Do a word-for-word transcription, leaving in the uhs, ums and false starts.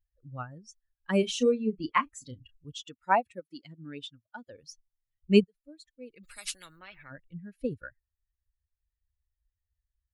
was, I assure you, the accident which deprived her of the admiration of others made the first great impression on my heart in her favor.